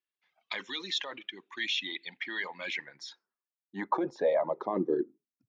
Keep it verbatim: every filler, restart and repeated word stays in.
I've really started to appreciate imperial measurements. You could say I'm a convert.